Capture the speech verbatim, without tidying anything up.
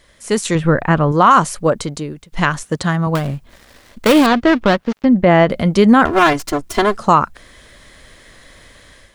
Sisters were at a loss what to do to pass the time away. They had their breakfast in bed and did not rise till ten o'clock.